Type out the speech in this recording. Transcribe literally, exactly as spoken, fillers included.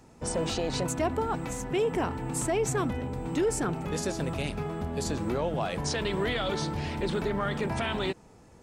Association. Step up, speak up, say something, do something. This isn't a game. This is real life. Sandy Rios is with the American family.